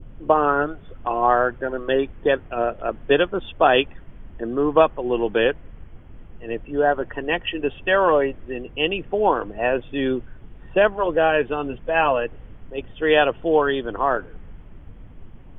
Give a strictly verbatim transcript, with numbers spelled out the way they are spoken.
bonds are going to make get a, a bit of a spike and move up a little bit. And if you have a connection to steroids in any form, as do several guys on this ballot, makes three out of four even harder.